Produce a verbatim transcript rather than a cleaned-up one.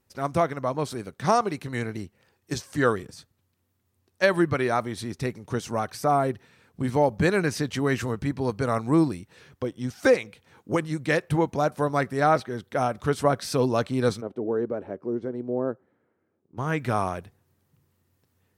now I'm talking about mostly the comedy community, is furious. Everybody obviously is taking Chris Rock's side. We've all been in a situation where people have been unruly, but you think when you get to a platform like the Oscars, God, Chris Rock's so lucky he doesn't have to worry about hecklers anymore. My God.